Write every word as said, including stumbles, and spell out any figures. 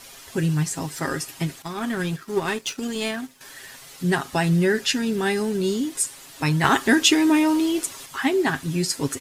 putting myself first and honoring who I truly am, not by nurturing my own needs, by not nurturing my own needs, I'm not useful to